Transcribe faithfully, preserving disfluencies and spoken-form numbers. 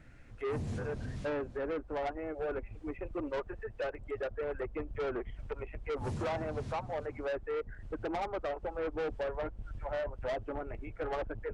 Case ज़ेर इल्तवा हैं, वो इलेक्शन कमीशन को नोटिस जारी किए जाते हैं, लेकिन जो इलेक्शन कमीशन के वकला हैं वो कम होने की वजह से तमाम अदालतों में वो बर वक्त जो है जवाब जमा नहीं करवा सकते।